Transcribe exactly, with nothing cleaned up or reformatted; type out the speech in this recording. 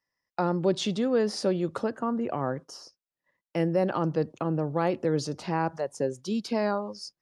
Um, what you do is so you click on the art, and then on the on the right, there is a tab that says Details,